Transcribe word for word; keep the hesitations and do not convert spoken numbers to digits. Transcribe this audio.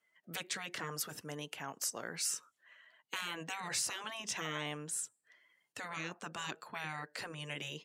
victory comes with many counselors. And there are so many times throughout the book where community